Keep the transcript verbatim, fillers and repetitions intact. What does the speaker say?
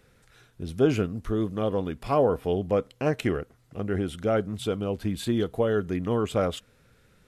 His vision proved not only powerful but accurate. Under his guidance, M L T C acquired the Norsas